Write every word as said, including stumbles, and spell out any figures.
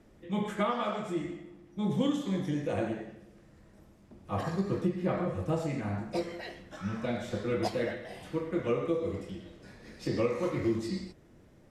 ମୁଁ କ୍ଷମା ମାଗୁଛି ମୁଁ ଭୁଲ ଶୁଣିଥିଲି ତାହେଲେ ଆପଣଙ୍କ ପ୍ରତିକ୍ରିୟା ଆପଣ ହତାଶ ହେଇନାହାନ୍ତି ମୁଁ ତାଙ୍କ ସେତେବେଳେ ଗୋଟାଏ ଛୋଟ ଗଳ୍ପ କହିଥିଲି ସେ ଗଳ୍ପଟି ହେଉଛି